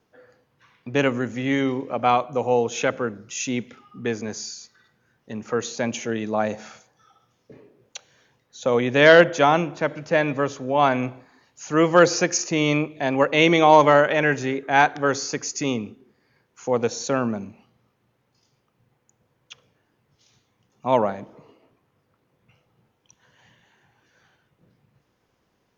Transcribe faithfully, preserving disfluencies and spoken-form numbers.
a bit of review about the whole shepherd-sheep business in first century life. So you there? John chapter ten, verse one through verse sixteen, and we're aiming all of our energy at verse sixteen for the sermon. All right.